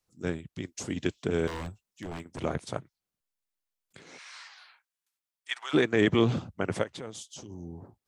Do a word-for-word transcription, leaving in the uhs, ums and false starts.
they've been treated uh, during the lifetime. It will enable manufacturers to